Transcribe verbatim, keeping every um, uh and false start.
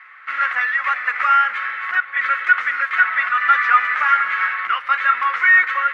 tell you what they want. Stepping, stepping, stepping on the jump on. No for them a weak, but